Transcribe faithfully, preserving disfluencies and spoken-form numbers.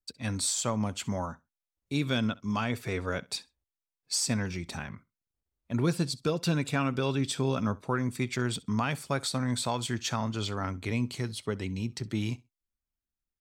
and so much more. Even my favorite, Synergy Time. And with its built-in accountability tool and reporting features, MyFlexLearning solves your challenges around getting kids where they need to be